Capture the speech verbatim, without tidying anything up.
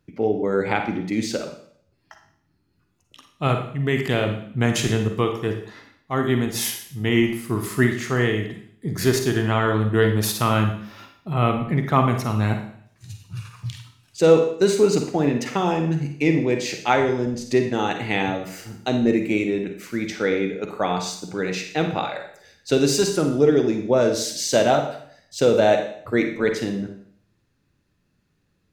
people were happy to do so. Uh, you make a mention in the book that arguments made for free trade existed in Ireland during this time. Um, any comments on that? So this was a point in time in which Ireland did not have unmitigated free trade across the British Empire. So the system literally was set up so that Great Britain